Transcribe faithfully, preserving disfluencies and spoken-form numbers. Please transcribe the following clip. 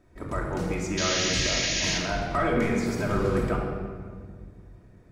apart old V C Rs and stuff, and that part of me has just never really gone